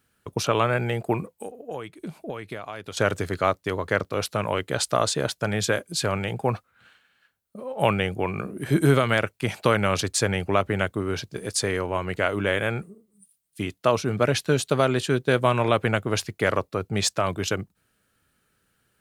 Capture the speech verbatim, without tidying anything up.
joku sellainen niin kuin oikea aito sertifikaatti, joka kertoo jostain oikeasta asiasta, niin se, se on, niin kuin, on niin kuin hy- hyvä merkki. Toinen on sitten se niin kuin läpinäkyvyys, että, että se ei ole vaan mikään yleinen viittaus ympäristöystävällisyyteen, vaan on läpinäkyvästi kerrottu, että mistä on kyse,